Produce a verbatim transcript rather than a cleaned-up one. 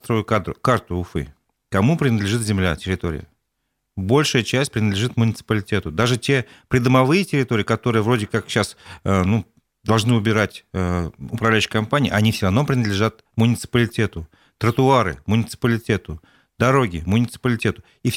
Строю карту, карту Уфы. Кому принадлежит земля, территория? Большая часть принадлежит муниципалитету. Даже те придомовые территории, которые вроде как сейчас ну, должны убирать управляющие компании, они все равно принадлежат муниципалитету. Тротуары – муниципалитету. Дороги – муниципалитету. И